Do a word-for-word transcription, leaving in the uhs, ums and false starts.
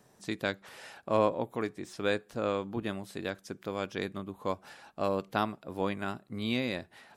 tak okolitý svet bude musieť akceptovať, že jednoducho tam vojna nie je.